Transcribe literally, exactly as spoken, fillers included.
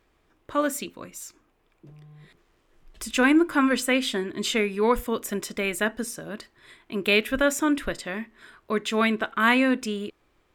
Policy Voice. To join the conversation and share your thoughts in today's episode, engage with us on Twitter or join the I O D